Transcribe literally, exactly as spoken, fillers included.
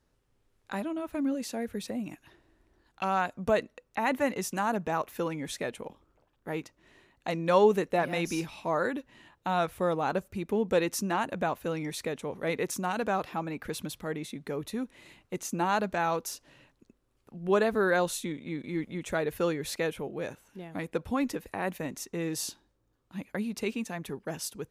I don't know if I'm really sorry for saying it. Uh, but Advent is not about filling your schedule, right? I know that that yes. may be hard uh, for a lot of people, but it's not about filling your schedule, right? It's not about how many Christmas parties you go to. It's not about whatever else you, you, you, you try to fill your schedule with, yeah. right? The point of Advent is, like, are you taking time to rest with